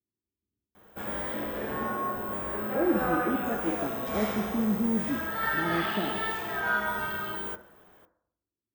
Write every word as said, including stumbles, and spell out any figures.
E ji ịkọpụta ọtụtụ ihe ubi mara Charles.